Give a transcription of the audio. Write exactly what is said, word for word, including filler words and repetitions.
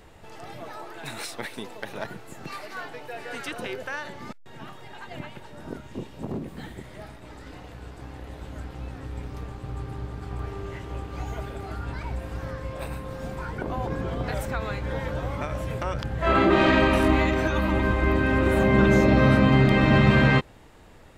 Swinging for that. Did you tape that? Oh, that's coming. Uh, uh.